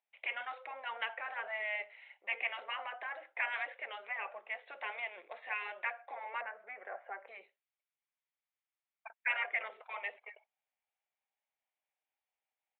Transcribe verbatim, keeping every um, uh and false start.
que no nos ponga una cara de, de que nos va a matar cada vez que nos vea, porque esto también, o sea, da como malas vibras aquí. La cara que nos pones.